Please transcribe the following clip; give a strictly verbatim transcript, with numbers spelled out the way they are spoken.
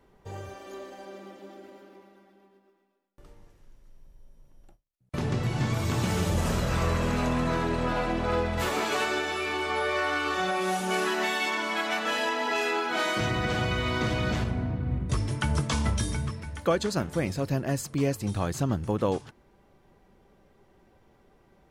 各位早晨，歡迎收聽 S B S 電台新聞報道。